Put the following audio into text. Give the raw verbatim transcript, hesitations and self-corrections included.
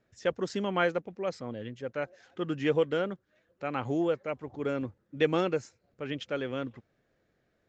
se aproxima mais da população, né? A gente já está todo dia rodando, está na rua, está procurando demandas para a gente estar tá levando